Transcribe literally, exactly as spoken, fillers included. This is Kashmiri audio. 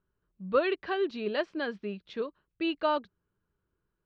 بڈکھل جیٖلس نزدیٖک چھُ پیٖکاک۔